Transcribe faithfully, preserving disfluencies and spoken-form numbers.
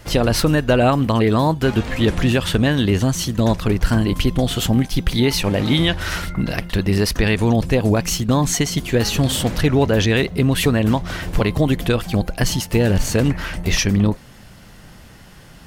Tire la sonnette d'alarme dans les Landes. Depuis plusieurs semaines, les incidents entre les trains et les piétons se sont multipliés sur la ligne. Actes désespérés volontaires ou accidents, ces situations sont très lourdes à gérer émotionnellement pour les conducteurs qui ont assisté à la scène. Les cheminots